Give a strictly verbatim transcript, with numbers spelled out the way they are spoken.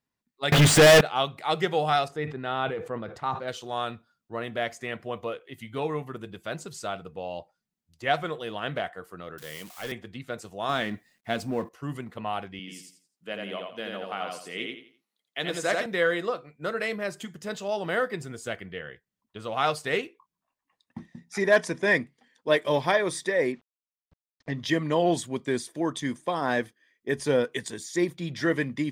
like you said, I'll I'll give Ohio State the nod from a top echelon running back standpoint. But if you go over to the defensive side of the ball, definitely linebacker for Notre Dame. I think the defensive line has more proven commodities than, than, the, than Ohio State. And, and the, the secondary, sec- look, Notre Dame has two potential All-Americans in the secondary. Does Ohio State? See, that's the thing. Like Ohio State and Jim Knowles with this four two five, it's a it's a safety-driven defense.